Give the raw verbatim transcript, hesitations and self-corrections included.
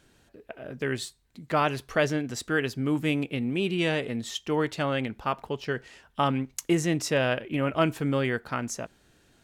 Uh, there's God is present, the Spirit is moving in media, in storytelling, and pop culture, um, isn't uh, you know an unfamiliar concept.